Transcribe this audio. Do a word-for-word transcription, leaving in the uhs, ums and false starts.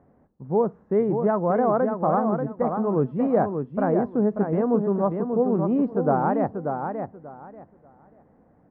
Vocês, Vocês, e agora é hora de falarmos de, de tecnologia. tecnologia. Para isso recebemos o nosso colunista da área, da área.